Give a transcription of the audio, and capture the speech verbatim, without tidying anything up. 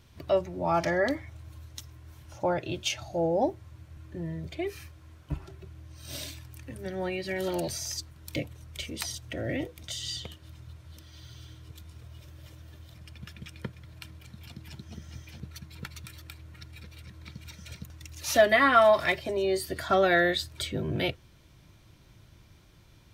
of water for each hole. Okay. And then we'll use our little stick to stir it. So now I can use the colors to mix.